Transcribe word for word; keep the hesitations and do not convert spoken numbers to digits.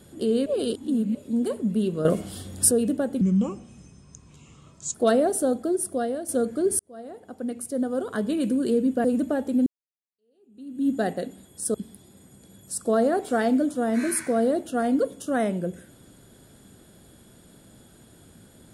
A இங்க B வரும். So இது பாத்தீங்கன்னா square circle square circle square அப்ப next என்ன வரும் again இது A B pattern இது பாத்தீங்கன்னா A B B pattern. So square triangle triangle square triangle triangle